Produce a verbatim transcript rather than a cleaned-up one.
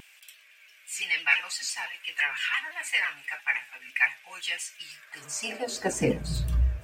Sin embargo, se sabe que trabajaron la cerámica para fabricar ollas y utensilios caseros.